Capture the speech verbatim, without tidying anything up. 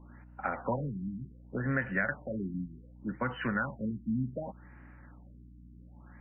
a com és més llarg que l'oïda i pot sonar un timbre